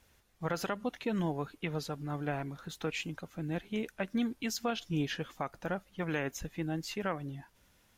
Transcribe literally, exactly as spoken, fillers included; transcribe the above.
В разработке новых и возобновляемых источников энергии одним из важнейших факторов является финансирование.